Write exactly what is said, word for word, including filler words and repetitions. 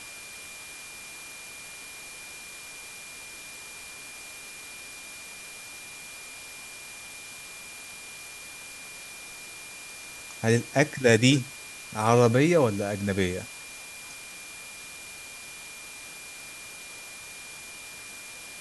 هل الأكلة دي عربية ولا أجنبية؟